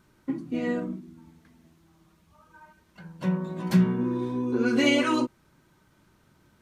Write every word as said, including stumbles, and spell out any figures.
you. Little